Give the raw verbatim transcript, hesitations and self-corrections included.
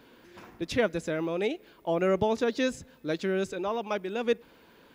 The chair of the ceremony, honorable judges, lecturers, and all of my beloved